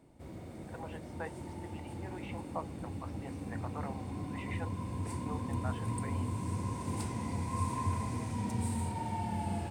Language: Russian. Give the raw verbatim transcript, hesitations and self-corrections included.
Это может стать стабилизирующим фактором, последствия которого ощущат силы наших военных.